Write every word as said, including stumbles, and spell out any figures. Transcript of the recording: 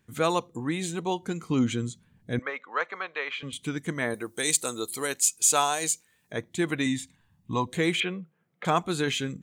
develop reasonable conclusions, and make recommendations to the commander based on the threat's size, activities, location, composition,